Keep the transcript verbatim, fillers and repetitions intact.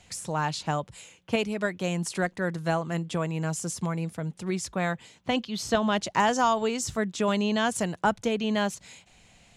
slash help. Kate Hibbert-Gaines, Director of Development, joining us this morning from Three Square. Thank you so much, as always, for joining us and updating us